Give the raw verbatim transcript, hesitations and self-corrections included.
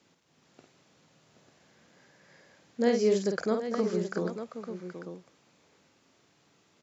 надежда кнопка выкл